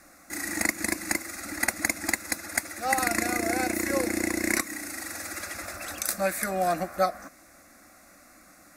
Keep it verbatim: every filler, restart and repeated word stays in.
Oh, no, we're out of fuel. No fuel line hooked up.